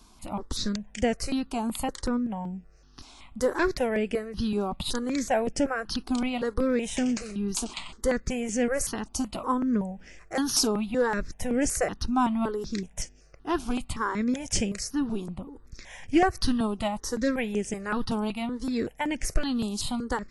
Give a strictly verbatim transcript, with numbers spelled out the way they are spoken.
option that you can set to none. The AutoRegen view option is automatic re-elaboration views that is reset on no, and so you have to reset manually it every time you change the window. You have to know that there is in AutoRegen view an explanation that